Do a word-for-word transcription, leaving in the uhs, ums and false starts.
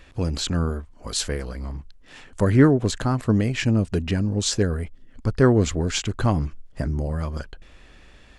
Flint's nerve was failing him, for here was confirmation of the general's theory, but there was worse to come, and more of it.